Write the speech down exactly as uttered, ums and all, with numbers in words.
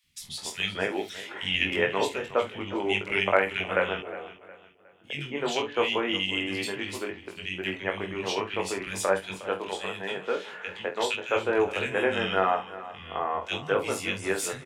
смысл и ну, то есть там какую-то не раньше време. Yine workshop'ı ileri дали някой бил на workshop'а и направи самостоятелно упражненията, едно от нещата е определене на отделна визия за